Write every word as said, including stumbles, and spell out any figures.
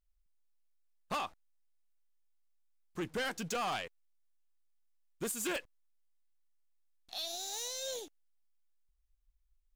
Ha! Prepare to die! This is it!